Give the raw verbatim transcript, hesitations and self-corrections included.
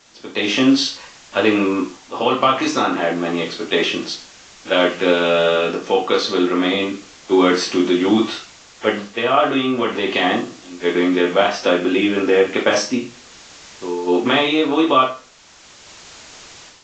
Expectations. I think the whole Pakistan had many expectations that uh, the focus will remain towards to the youth, but they are doing what they can. They're doing their best. I believe in their capacity. So मैं ये वही बात